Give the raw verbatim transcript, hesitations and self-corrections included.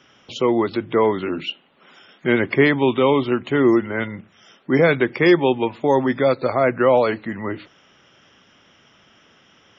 So with the dozers. And a cable dozer too, and then we had the cable before we got the hydraulic, and we